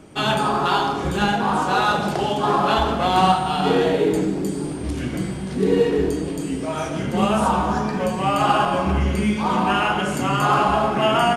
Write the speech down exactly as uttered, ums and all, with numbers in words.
Iba-iba sa mga